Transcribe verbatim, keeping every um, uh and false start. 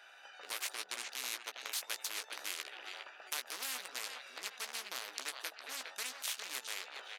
во что другие по простоте верили. А главное, не понимал, для какой причины